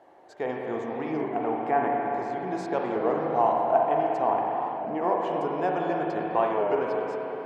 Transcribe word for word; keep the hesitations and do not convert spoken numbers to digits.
This game feels real and organic because you can discover your own path at any time, and your options are never limited by your abilities.